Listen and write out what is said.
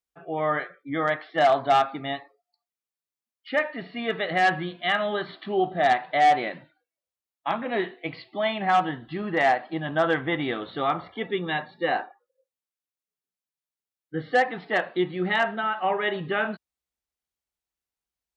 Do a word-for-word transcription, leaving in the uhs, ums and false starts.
or your Excel document, check to see if it has the Analyst Toolpak add-in. I'm going to explain how to do that in another video, so I'm skipping that step. The second step, if you have not already done